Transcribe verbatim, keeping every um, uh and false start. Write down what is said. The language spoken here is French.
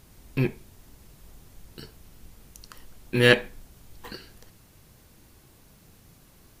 Mais